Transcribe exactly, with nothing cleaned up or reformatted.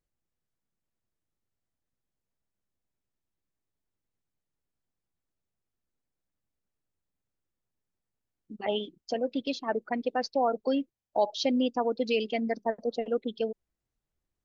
भाई चलो ठीक है, शाहरुख खान के पास तो और कोई ऑप्शन नहीं था, वो तो जेल के अंदर था, तो चलो ठीक है।